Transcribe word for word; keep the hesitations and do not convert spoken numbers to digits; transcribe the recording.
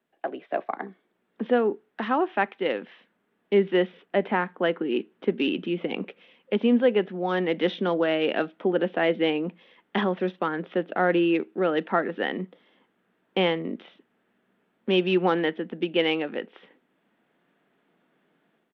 at least so far. So how effective is this attack likely to be, do you think? It seems like it's one additional way of politicizing a health response that's already really partisan, and maybe one that's at the beginning of its